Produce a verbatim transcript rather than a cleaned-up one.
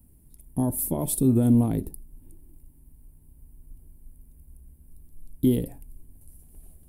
are faster than light. Yeah.